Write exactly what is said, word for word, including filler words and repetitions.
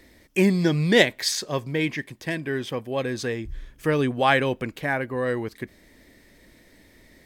in the mix of major contenders of what is a fairly wide open category with